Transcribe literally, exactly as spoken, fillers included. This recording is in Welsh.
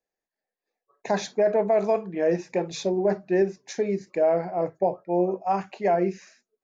Casgliad o farddoniaeth gan sylwedydd, treiddgar ar bobl ac iaith.